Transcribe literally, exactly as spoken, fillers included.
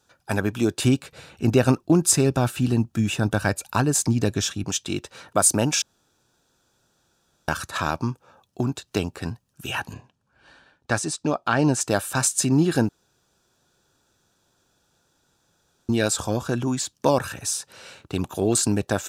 Einer Bibliothek, in deren unzählbar vielen Büchern bereits alles niedergeschrieben steht, was Menschen gedacht haben und denken werden. Das ist nur eines der faszinierenden Jorge Luis Borges, dem großen Metaphysik